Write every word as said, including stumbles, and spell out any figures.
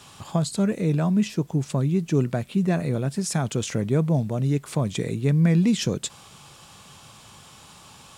خواستار اعلام شکوفایی جلبکی در ایالت ساوت استرالیا به عنوان یک فاجعه ملی شد.